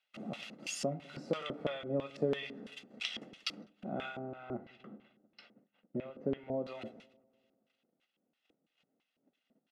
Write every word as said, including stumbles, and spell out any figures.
some sort of a military uh, military model.